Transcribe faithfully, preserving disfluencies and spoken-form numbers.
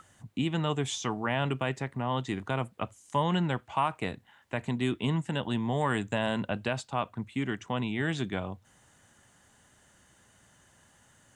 Even though they're surrounded by technology, they've got a, a phone in their pocket that can do infinitely more than a desktop computer twenty years ago.